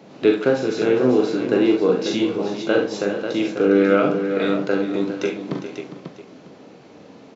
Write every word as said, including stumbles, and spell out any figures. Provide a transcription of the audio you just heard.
The class assignment was to study about Chee Hong Tat, Shanti Pereira and Tan Boon Teik.